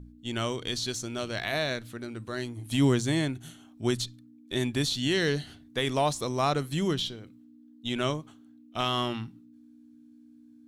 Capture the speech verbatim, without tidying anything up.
You know, it's just another ad for them to bring viewers in, which in this year, they lost a lot of viewership, you know? Um,